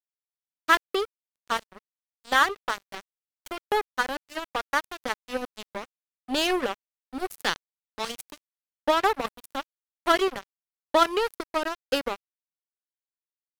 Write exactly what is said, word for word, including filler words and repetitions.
ହାତୀ, ଭାଲୁ, ଲାଲ ପାଣ୍ଡା, ଛୋଟ ଭାରତୀୟ ପଟାସ ଜାତୀୟ ଜୀବ, ନେଉଳ, ମୂଷା, ମଇଁଷି, ବଣ ମହିଷ, ହରିଣ, ବନ୍ୟ ଶୂକର ଏବଂ